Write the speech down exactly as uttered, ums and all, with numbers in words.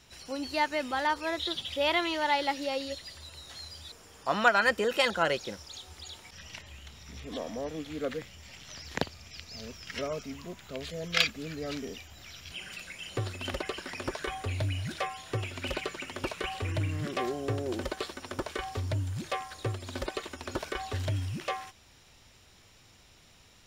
පුංචි අපේ බලාපොරොත්තු සේරම ඉවරයිලා කියයි. අම්මට අනේ තෙල් කෑන් කාරෙක් කෙනා. එහෙම අමාරු කියලා බෑ. ගාව තිබ්බොත් තව කෑන්නක් දෙන්න යන්නේ.